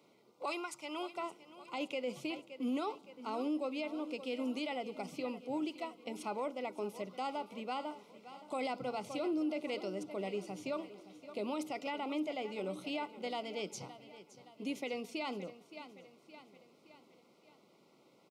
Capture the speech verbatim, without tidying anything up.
Hoy más que nunca hay que decir no a un gobierno que quiere hundir a la educación pública en favor de la concertada privada con la aprobación de un decreto de escolarización que muestra claramente la ideología de la derecha, diferenciando